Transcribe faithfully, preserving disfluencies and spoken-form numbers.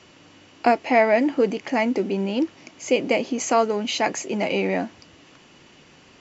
A parent who declined to be named said that he saw loan sharks in the area.